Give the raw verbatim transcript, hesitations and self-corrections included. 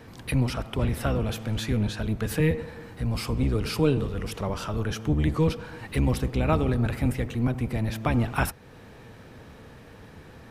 Hemos actualizado las pensiones al I P C, hemos subido el sueldo de los trabajadores públicos, hemos declarado la emergencia climática en España hace